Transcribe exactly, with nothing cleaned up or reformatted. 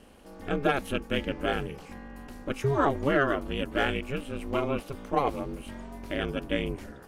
And that's a big advantage. But you are aware of the advantages as well as the problems and the dangers.